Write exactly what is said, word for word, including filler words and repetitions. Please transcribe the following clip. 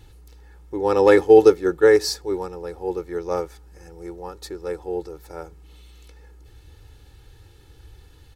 We want to lay hold of your grace. We want to lay hold of your love. And we want to lay hold of uh,